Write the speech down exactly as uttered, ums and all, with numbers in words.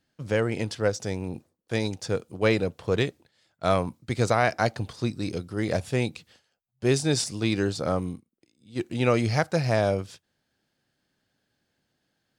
Very interesting thing to way to put it, um, because I, I completely agree. I think business leaders, um, you, you know, you have to have